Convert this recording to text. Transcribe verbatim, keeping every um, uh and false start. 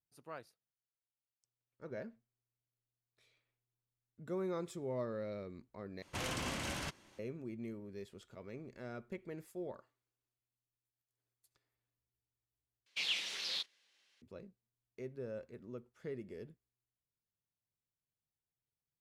Surprised. Okay. Going on to our um, our next game, we knew this was coming. Uh, Pikmin four. Play. It uh, it looked pretty good.